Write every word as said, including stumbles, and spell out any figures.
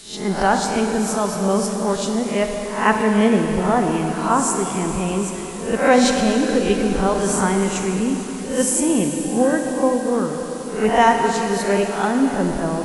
The Dutch think themselves most fortunate if, after many bloody and costly campaigns, the French king could be compelled to sign a treaty the same, word for word, with that which he was ready uncompelled